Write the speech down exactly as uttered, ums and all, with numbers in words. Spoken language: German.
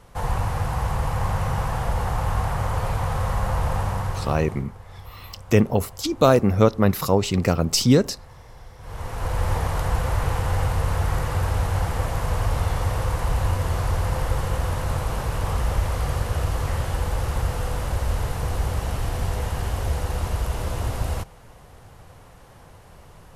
treiben. Denn auf die beiden hört mein Frauchen garantiert